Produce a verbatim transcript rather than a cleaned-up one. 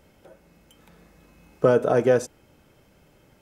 But I guess